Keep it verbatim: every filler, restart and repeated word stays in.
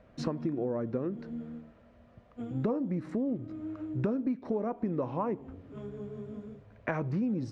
something or I don't. Don't be fooled. Don't be caught up in the hype. Our deen is